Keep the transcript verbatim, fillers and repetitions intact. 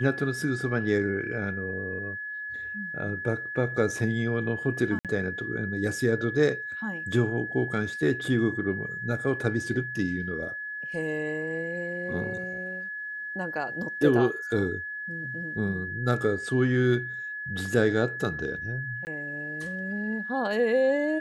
港のすぐそばにある、あの、うん。あバックパッカー専用のホテルみはい。たいなところ、あの安宿ではい。情報交換して中国の中を旅するっていうのが、へうん、え。なんか乗ってたんでも、ですか？うん、うんうんうん。うん、なんかそういう時代があったんだよね。へえ。は、ええ。